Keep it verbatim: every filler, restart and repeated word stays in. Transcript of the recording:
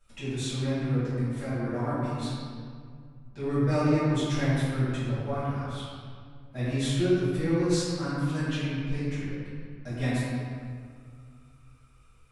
to the surrender of the Confederate armies, the rebellion was transferred to the White House, and he stood the fearless, unflinching patriot against it.